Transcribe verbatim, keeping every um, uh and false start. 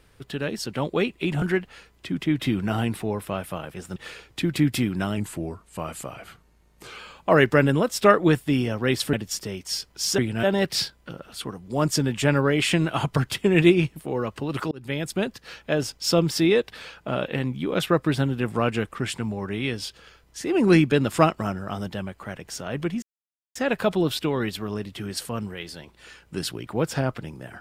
today, so don't wait. eight hundred, two two two, nine four five five is the two two two, nine four five five. All right, Brendan, let's start with the uh, race for the United States Senate, uh, sort of once-in-a-generation opportunity for a political advancement, as some see it. Uh, and U S Representative Raja Krishnamurti has seemingly been the front-runner on the Democratic side, but he's had a couple of stories related to his fundraising this week. What's happening there?